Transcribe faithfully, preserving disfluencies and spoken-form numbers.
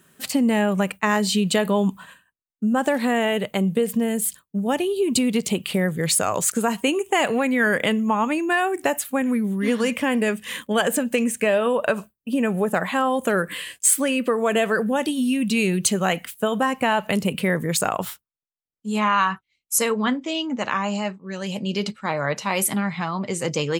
To know, like, as you juggle motherhood and business, what do you do to take care of yourselves? Because I think that when you're in mommy mode, that's when we really kind of let some things go of, you know, with our health or sleep or whatever. What do you do to like fill back up and take care of yourself? Yeah. So one thing that I have really needed to prioritize in our home is a daily